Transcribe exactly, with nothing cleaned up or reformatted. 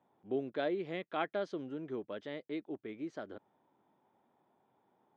बुंकाई हें काटा समजून घेवपाचें एक उपेगी साधन.